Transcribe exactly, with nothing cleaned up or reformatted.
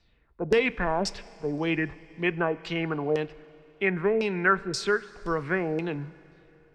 The day passed, they waited, midnight came and went. In vain Nerthus searched for a vein, and